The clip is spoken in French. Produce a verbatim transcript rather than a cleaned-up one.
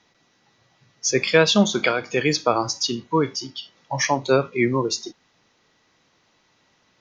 Ses créations se caractérisent par un style poétique, enchanteur et humoristique.